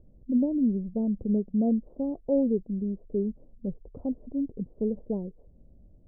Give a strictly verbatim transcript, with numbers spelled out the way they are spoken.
The money was one to make men far older than these two most confident and full of life.